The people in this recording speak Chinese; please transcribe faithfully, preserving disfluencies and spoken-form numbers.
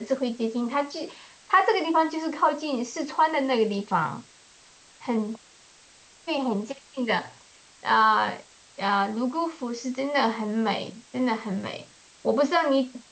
智慧结晶，它就它这个地方就是靠近四川的那个地方，很对，很接近的。啊、呃、啊，泸沽湖是真的很美，真的很美。我不知道你